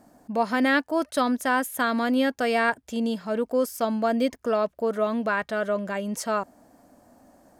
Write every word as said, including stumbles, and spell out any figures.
बहनाको चम्चा सामान्यतया तिनीहरूको सम्बन्धित क्लबको रङबाट रङ्गाइन्छ।